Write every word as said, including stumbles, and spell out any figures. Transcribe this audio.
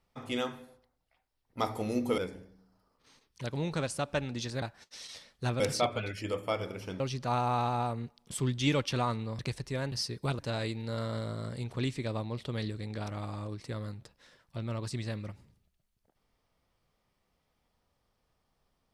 macchina, ma comunque Da comunque Verstappen dice sempre la velocità, Verstappen è riuscito a fare trecento. velocità sul giro ce l'hanno, perché effettivamente sì, guarda, in, eh, in qualifica va molto meglio che in gara ultimamente, o almeno così mi sembra.